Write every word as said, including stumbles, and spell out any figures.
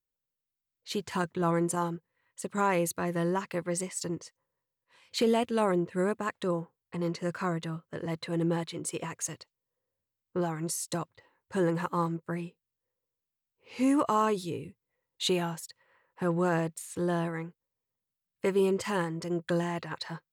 She tugged Lauren's arm, surprised by the lack of resistance. She led Lauren through a back door and into the corridor that led to an emergency exit. Lauren stopped, pulling her arm free. "Who are you?" she asked, her words slurring. Vivian turned and glared at her,